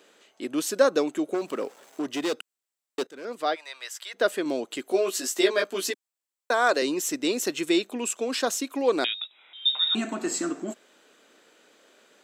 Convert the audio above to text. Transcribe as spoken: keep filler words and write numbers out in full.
e do cidadão que o comprou. O diretor do Detran, Wagner Mesquita, afirmou que com o sistema é possível evitar a incidência de veículos com chassi clonado. Acontecendo com